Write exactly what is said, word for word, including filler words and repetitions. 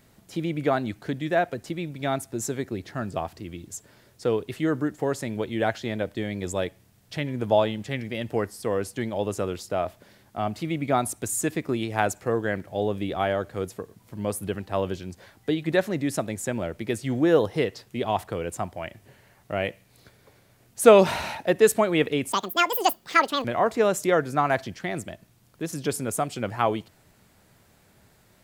T V Be Gone, you could do that, but T V Be Gone specifically turns off T Vs. So if you were brute forcing, what you'd actually end up doing is like changing the volume, changing the import source, doing all this other stuff. Um, T V Be Gone specifically has programmed all of the I R codes for, for most of the different televisions, but you could definitely do something similar because you will hit the off code at some point, right? So at this point we have eight seconds. Now this is just how to transmit. R T L S D R does not actually transmit. This is just an assumption of how we